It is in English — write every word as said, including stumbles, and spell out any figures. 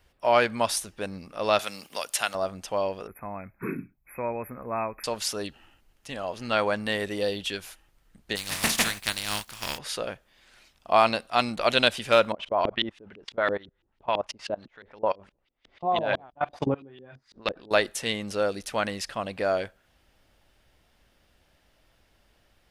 I must have been eleven, like ten, eleven, twelve at the time. So I wasn't allowed, because obviously, you know, I was nowhere near the age of being allowed to drink any alcohol. So, and and I don't know if you've heard much about Ibiza, but it's very party centric. A lot of, oh, you know, absolutely, yes. Late, late teens, early twenties kind of go.